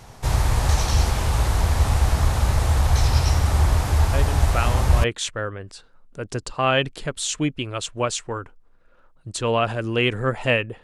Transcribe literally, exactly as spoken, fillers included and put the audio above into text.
I had found my experiment, that the tide kept sweeping us westward, until I had laid her head